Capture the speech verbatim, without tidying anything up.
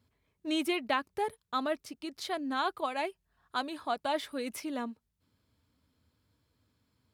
নিজের ডাক্তার আমার চিকিৎসা না করায় আমি হতাশ হয়েছিলাম।